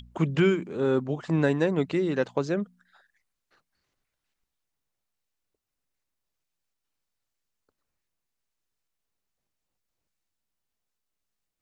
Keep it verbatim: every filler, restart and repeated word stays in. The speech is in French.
Coup deux, euh, Brooklyn Nine-Nine, ok. Et la troisième?